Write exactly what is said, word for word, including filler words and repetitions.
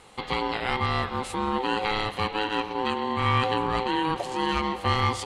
الرسول بإذن الله وليجزي الفاسقين